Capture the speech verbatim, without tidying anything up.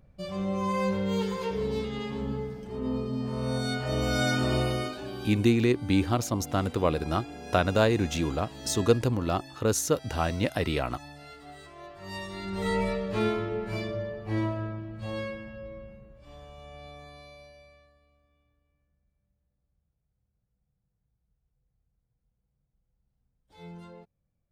ഇന്ത്യയിലെ ബീഹാർ സംസ്ഥാനത്ത് വളരുന്ന തനതായ രുചിയുള്ള, സുഗന്ധമുള്ള ഹ്രസ്വ ധാന്യ അരിയാണ്.